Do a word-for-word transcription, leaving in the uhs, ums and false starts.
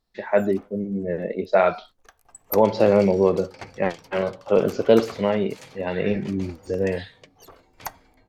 في حد يكون يساعده. هو مسهل على الموضوع ده يعني. الذكاء الاصطناعي يعني ايه من زمان